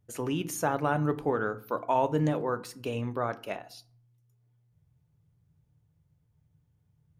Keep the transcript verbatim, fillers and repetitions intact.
as lead sideline reporter for all the network's game broadcasts.